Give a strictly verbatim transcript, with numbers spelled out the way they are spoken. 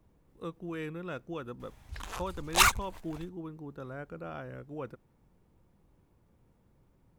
เออกูเองนั่นแหละกูอาจจะแบบเขาจะไม่ได้ชอบกูที่กูเป็นกูแต่แรกก็ได้อะกูอาจจะ